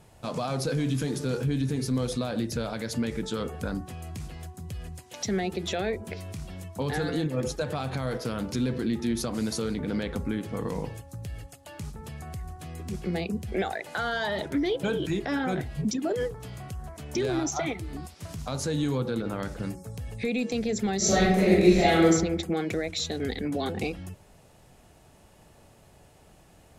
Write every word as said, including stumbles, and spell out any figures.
Uh, but I would say, who do you think's the who do you think's the most likely to, I guess, make a joke then? To make a joke, or to um, you know, step out of character and deliberately do something that's only going to make a blooper, or make no, uh, maybe Could be. Uh, Could. Dylan, Dylan yeah, or Sam. I, I'd say you or Dylan, I reckon. Who do you think is most likely to be found listening to One Direction, and why?